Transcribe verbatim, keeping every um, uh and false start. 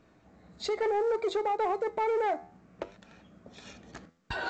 সেখানে অন্য কিছু বাধা হতে পারে না।